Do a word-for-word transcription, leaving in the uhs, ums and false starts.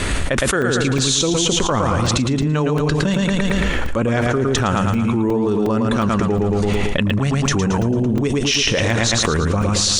At first, he was so surprised he didn't know what to think. But after a time, he grew a little uncomfortable and went to an old witch to ask for advice.